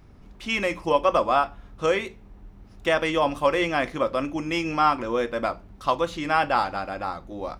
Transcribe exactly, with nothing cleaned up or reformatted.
พี่ในครัวก็แบบว่าเฮ้ยแกไปยอมเขาได้ยังไงคือแบบตอนนั้นกูนิ่งมากเลยเว้ยแต่แบบเขาก็ชี้หน้าด่าด่าด่าด่ากูอะ